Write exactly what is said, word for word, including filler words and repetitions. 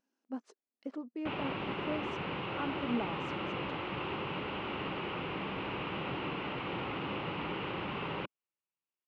But it'll be about the first and the last visit.